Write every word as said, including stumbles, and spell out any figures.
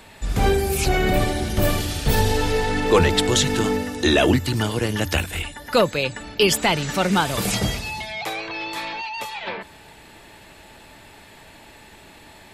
Con Expósito, la última hora en la tarde. COPE, estar informado.